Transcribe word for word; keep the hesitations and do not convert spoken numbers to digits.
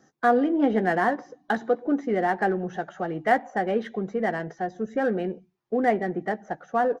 En línies generals, es pot considerar que l'homosexualitat segueix considerant-se socialment una identitat sexual